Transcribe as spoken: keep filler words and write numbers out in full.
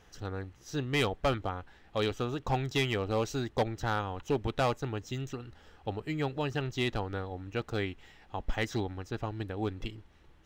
可能是没有办法哦，有时候是空间，有时候是公差哦，做不到这么精准。我们运用万向接头呢，我们就可以哦排除我们这方面的问题。